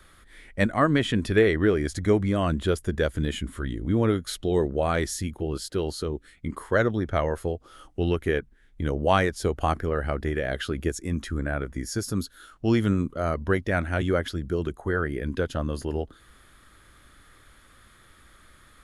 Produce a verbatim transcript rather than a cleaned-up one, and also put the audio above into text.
And our mission today really is to go beyond just the definition for you. We want to explore why S Q L is still so incredibly powerful. We'll look at you know, why it's so popular, how data actually gets into and out of these systems. We'll even uh, break down how you actually build a query and touch on those little